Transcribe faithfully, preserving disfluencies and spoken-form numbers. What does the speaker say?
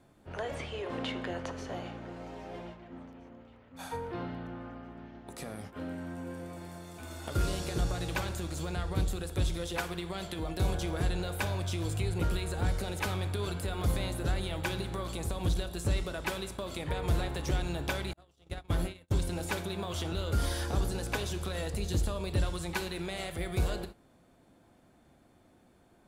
Let's hear what you got to say. Okay. I really ain't got nobody to run to, cause when I run to that special girl, she already run through. I'm done with you, I had enough fun with you. Excuse me please, the icon is coming through to tell my fans that I am really broken. So much left to say, but I barely spoken about my life that drowned in a dirty ocean. Got my head twisted in a circular motion. Look, I was in a special class, teachers told me that I wasn't good at math. Every other